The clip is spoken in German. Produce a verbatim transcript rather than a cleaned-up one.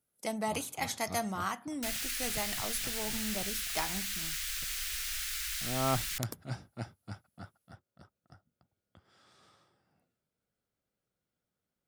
Dem Berichterstatter Martin möchte ich für seinen ausgewogenen Bericht danken.